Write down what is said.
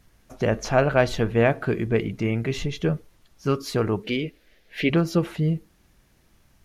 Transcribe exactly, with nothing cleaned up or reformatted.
Der zahlreiche Werke über Ideengeschichte, Soziologie, Philosophie